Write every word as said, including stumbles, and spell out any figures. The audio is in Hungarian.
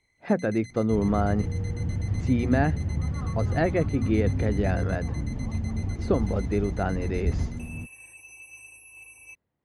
Hetedik tanulmány. Címe: Az egekig ér kegyelmed. Szombat délutáni rész.